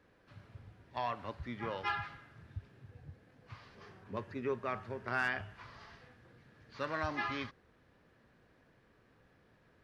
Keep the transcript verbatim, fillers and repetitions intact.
और भक्ति योग। भक्ति योग का अर्थ होता है श्रवणम की